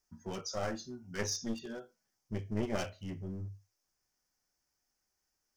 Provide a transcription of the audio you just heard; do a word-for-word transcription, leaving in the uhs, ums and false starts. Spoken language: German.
Vorzeichen westliche mit negativen